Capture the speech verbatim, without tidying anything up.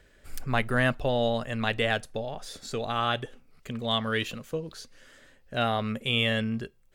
my grandpa and my dad's boss. So odd conglomeration of folks. Um, and